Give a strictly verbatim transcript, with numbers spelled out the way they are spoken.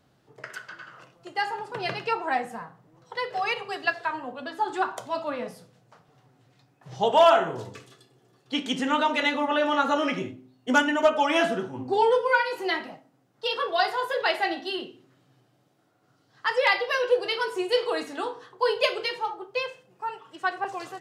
তিতা চামুচখন ইয়াতে কিয় ভৰাইছা সদায় কৈয়ে থাকো এইবিলাক কাম নকৰিবলৈ চাও যোৱা মই কৰি আছো হ'ব আৰু কি কিচেনৰ কাম কেনে কৰিব লাগে মই নাজানো নেকি ইমান দিনৰ পৰা কৰি আছো দেখোন গৰু পুৰানি চিনাকে কি এখন ভয়েস হস্টেল পাইছা নেকি আজি ৰাতিপুৱা উঠি গুটেখন সিজিল কৰিছিলো আকৌ এতিয়া গুটে গুটেখন ইফাল ইফাল কৰিছে